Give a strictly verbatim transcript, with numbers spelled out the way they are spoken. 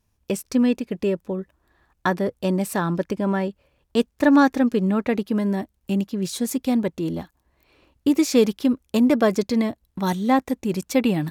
Estimate കിട്ടിയപ്പോൾ അത് എന്നെ സാമ്പത്തികമായി എത്രമാത്രം പിന്നോട്ടടിക്കുമെന്ന് എനിക്ക് വിശ്വസിക്കാൻ പറ്റിയില്ല. ഇത് ശരിക്കും എന്റെ ബജറ്റിന് വല്ലാത്ത തിരിച്ചടിയാണ്.